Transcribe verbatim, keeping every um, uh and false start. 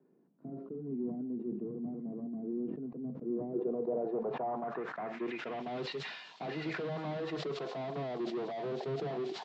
ખાસ કરીને યુવાનને જે ઢોરમાર મારવામાં આવી રહ્યો છે અને તેમના પરિવારજનો દ્વારા જે બચાવવા માટે કામગીરી કરવામાં આવે છે આજે જે કરવામાં આવે છે તે પ્રકારનો આ વિડીયો વાયરલ થયો છે।